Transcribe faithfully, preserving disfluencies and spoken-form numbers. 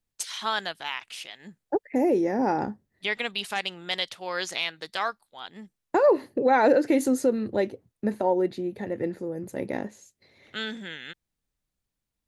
ton of action. Okay, yeah. You're going to be fighting Minotaurs and the Dark One. Oh, wow. Okay, so some like mythology kind of influence, I guess. Mm-hmm.